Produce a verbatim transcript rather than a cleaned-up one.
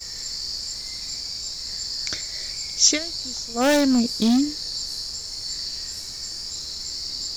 всякие слаймы и